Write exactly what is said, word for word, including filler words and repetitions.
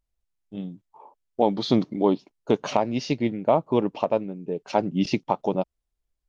음. 뭐 무슨 뭐 그 간 이식인가 그거를 받았는데 간 이식 받고 나